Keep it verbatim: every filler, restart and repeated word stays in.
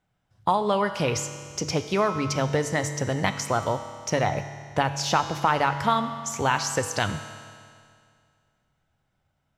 All lowercase, to take your retail business to the next level today. That's shopify dot com slash system.